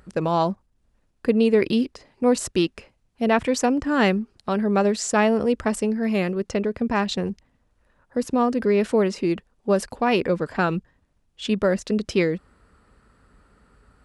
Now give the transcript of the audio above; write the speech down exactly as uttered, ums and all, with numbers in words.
them all, could neither eat nor speak, and after some time, on her mother silently pressing her hand with tender compassion, her small degree of fortitude was quite overcome. She burst into tears.